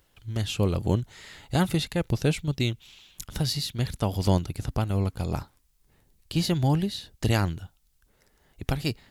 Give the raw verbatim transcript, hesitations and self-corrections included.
μεσόλαβουν, εάν φυσικά υποθέσουμε ότι θα ζήσει μέχρι τα ογδόντα και θα πάνε όλα καλά. Και είσαι μόλις τριάντα. Υπάρχει